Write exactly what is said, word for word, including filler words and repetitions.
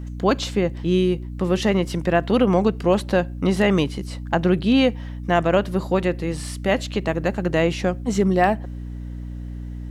в почве и повышение температуры могут просто не заметить. А другие, наоборот, выходят из спячки тогда, когда еще Земля